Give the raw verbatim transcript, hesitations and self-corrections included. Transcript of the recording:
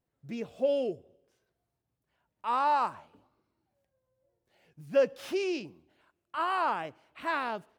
Behold, I, the King, I have